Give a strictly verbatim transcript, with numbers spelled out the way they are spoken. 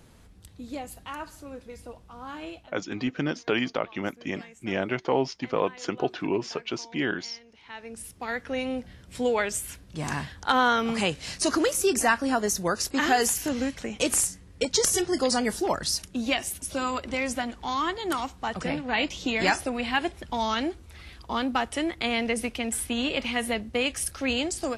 Yes, absolutely. So I am As independent familiar studies with document, the fossilized Neanderthals and developed I simple love tools going such back as home spears. and having sparkling floors. Yeah. Um, okay. So can we see exactly how this works? Because absolutely. It's it just simply goes on your floors. Yes. So there's an on and off button okay. right here. Yep. So we have it on, on button, and as you can see, it has a big screen. So